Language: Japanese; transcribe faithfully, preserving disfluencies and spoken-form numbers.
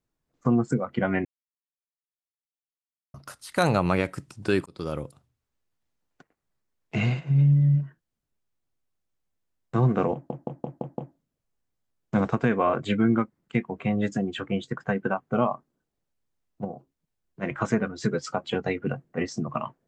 そんなすぐ諦める。価値観が真逆ってどういうことだろえー、なんだろう。なんか例えば自分が結構堅実に貯金していくタイプだったら、もう、何、稼いだ分すぐ使っちゃうタイプだったりするのかな。